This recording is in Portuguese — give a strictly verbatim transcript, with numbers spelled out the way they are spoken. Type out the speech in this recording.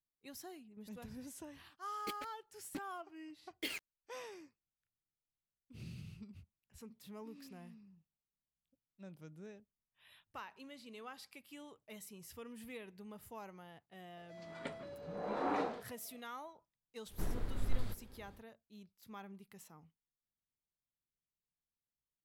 Eu sei, mas tu então achas... eu sei. Ah, tu sabes! São todos malucos, não é? Não te vou dizer. Pá, imagina, eu acho que aquilo é assim, se formos ver de uma forma um, racional, eles precisam todos ir a um psiquiatra e tomar medicação.